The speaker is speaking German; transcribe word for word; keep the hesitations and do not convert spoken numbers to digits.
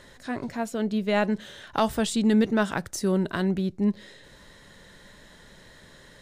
Krankenkasse und die werden auch verschiedene Mitmachaktionen anbieten.